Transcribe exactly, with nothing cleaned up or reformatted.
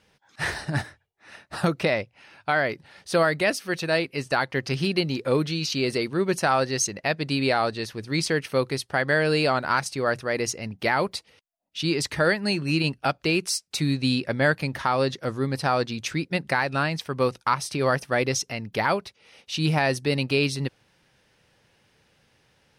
Okay. All right. So our guest for tonight is Doctor Tauhida Nioji. She is a rheumatologist and epidemiologist with research focused primarily on osteoarthritis and gout. She is currently leading updates to the American College of Rheumatology treatment guidelines for both osteoarthritis and gout. She has been engaged in